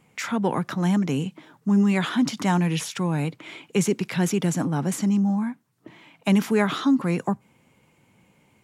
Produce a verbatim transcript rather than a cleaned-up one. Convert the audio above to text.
trouble or calamity, when we are hunted down or destroyed, is it because he doesn't love us anymore? And if we are hungry or